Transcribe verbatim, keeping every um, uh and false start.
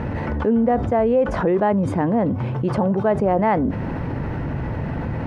응답자의 절반 이상은 이 정부가 제안한